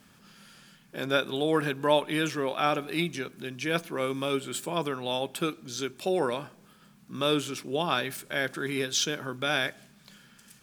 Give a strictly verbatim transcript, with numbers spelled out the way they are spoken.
and that the Lord had brought Israel out of Egypt. Then Jethro, Moses' father-in-law, took Zipporah, Moses' wife, after he had sent her back,